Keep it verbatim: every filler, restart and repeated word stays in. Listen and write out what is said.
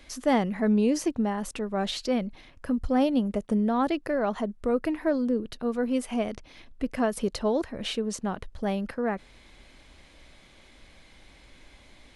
Then her music master rushed in, complaining that the naughty girl had broken her lute over his head because he told her she was not playing correct.